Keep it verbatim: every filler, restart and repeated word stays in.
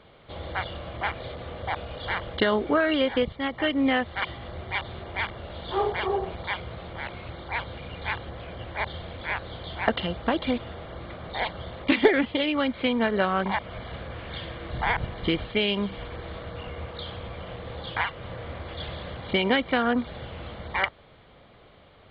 Don't worry if it's not good enough. Okay, my turn. Anyone sing along? Just sing. Sing a song.